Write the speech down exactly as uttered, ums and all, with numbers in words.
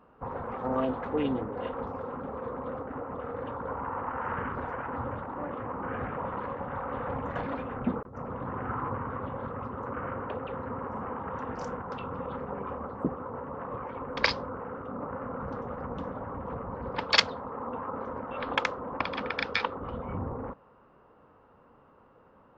and cleaning it.